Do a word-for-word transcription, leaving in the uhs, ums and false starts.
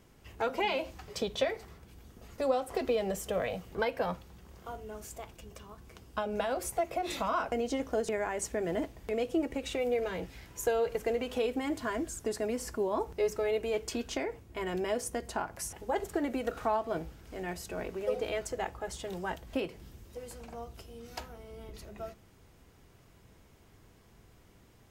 Okay, teacher, who else could be in the story? Michael. A mouse that can talk. A mouse that can talk. I need you to close your eyes for a minute. You're making a picture in your mind. So it's going to be caveman times. There's going to be a school. There's going to be a teacher and a mouse that talks. What is going to be the problem in our story? We need to answer that question. What? Kate? There's a volcano and it's about